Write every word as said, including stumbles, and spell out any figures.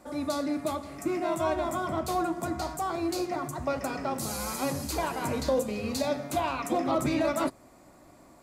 Limalibag, di na nga nakakatulong pagtapahin nila at matatamaan ka kahit umilag ka kung kabilang ka.